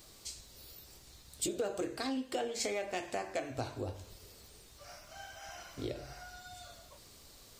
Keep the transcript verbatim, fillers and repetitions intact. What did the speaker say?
Sudah berkali-kali saya katakan bahwa ya,